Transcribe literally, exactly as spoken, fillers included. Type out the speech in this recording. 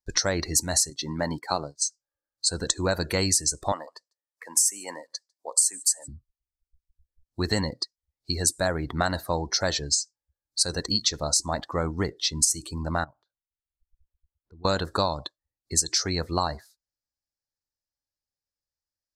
portrayed his message in many colours, so that whoever gazes upon it can see in it what suits him. Within it, he has buried manifold treasures, so that each of us might grow rich in seeking them out. The Word of God is a tree of life,